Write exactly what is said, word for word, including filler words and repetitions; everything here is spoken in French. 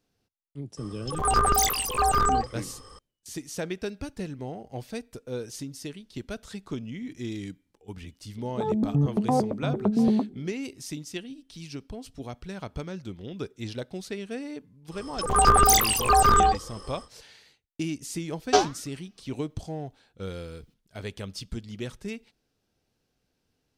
Ça me dit rien du tout. Bah, c'est, ça m'étonne pas tellement. En fait, euh, c'est une série qui est pas très connue et objectivement, elle n'est pas invraisemblable, mais c'est une série qui, je pense, pourra plaire à pas mal de monde et je la conseillerais vraiment à tout le monde. Elle est sympa. Et c'est en fait une série qui reprend, euh, avec un petit peu de liberté,